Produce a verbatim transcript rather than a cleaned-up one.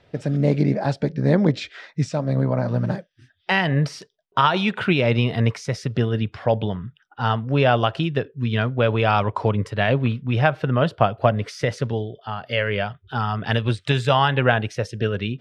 it's a negative aspect to them, which is something we want to eliminate. And are you creating an accessibility problem? Um, we are lucky that we, you know, where we are recording today, we we have for the most part quite an accessible uh, area, um, and it was designed around accessibility.